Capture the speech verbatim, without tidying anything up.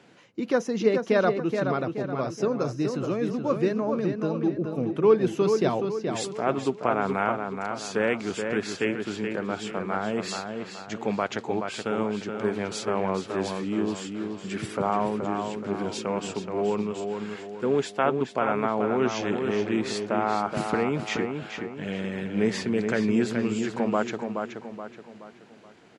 E que a C G E quer aproximar a população das decisões do governo, aumentando o controle social. O Estado do Paraná segue os preceitos internacionais de combate à corrupção, de prevenção aos desvios, de fraudes, de prevenção a subornos. Então, o Estado do Paraná hoje ele está à frente é, nesse mecanismo de combate a combate a combate a combate.